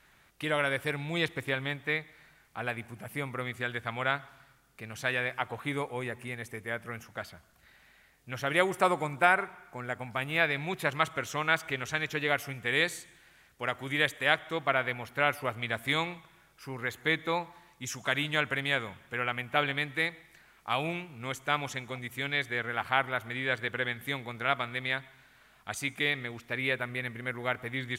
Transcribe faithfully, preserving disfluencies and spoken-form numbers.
Quiero agradecer muy especialmente a la Diputación Provincial de Zamora que nos haya acogido hoy aquí en este teatro en su casa. Nos habría gustado contar con la compañía de muchas más personas que nos han hecho llegar su interés por acudir a este acto para demostrar su admiración, su respeto y su cariño al premiado, pero lamentablemente aún no estamos en condiciones de relajar las medidas de prevención contra la pandemia, así que me gustaría también en primer lugar pedir disculpas